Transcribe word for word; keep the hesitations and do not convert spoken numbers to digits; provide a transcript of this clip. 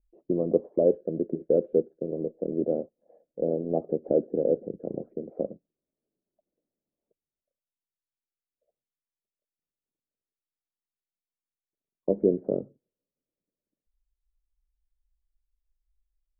wie man das Fleisch dann wirklich wertschätzt, wenn man das dann wieder äh, nach der Zeit wieder essen kann, auf jeden Fall. Auf jeden Fall.